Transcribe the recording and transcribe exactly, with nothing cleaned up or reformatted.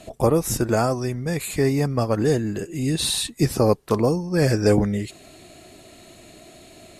Meqqret lɛaḍima-k, ay Ameɣlal, yes-s i tɣeṭṭleḍ iɛdawen-ik.